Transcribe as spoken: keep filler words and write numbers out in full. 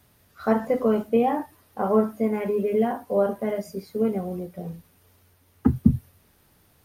Jartzeko epea agortzen ari dela ohartarazi zuen egunetan.